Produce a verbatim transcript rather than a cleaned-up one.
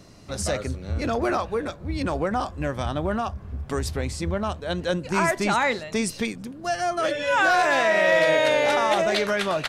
A second, yeah. you know, we're not, we're not, you know, we're not Nirvana, we're not Bruce Springsteen, we're not, and and these these these people. Well, like, yeah. Oh, thank you very much.